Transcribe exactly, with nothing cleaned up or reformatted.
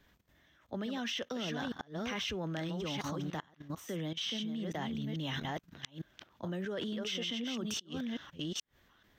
我们要是饿了，它是我们永恒的、赐人生命的灵粮。我们若因吃生肉体，